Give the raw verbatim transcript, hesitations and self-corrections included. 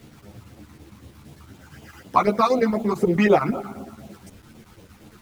Pada tahun lima puluh sembilan,